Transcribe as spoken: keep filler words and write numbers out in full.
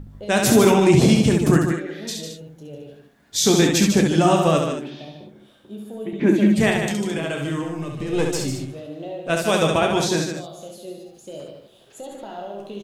That's what only He can produce, so that you can love others. Because you can't do it out of your own ability. That's why the Bible says